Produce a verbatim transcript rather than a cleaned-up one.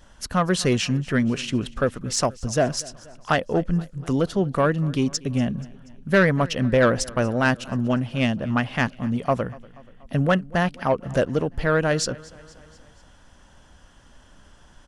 This conversation, during which she was perfectly self-possessed, I opened the little garden gate again, very much embarrassed by the latch on one hand and my hat on the other, and went back out of that little paradise of